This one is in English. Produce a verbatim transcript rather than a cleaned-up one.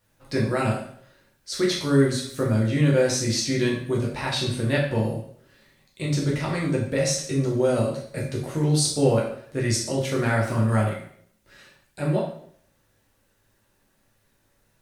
runner. Switch grooves from a university student with a passion for netball into becoming the best in the world at the cruel sport that is ultramarathon running. And what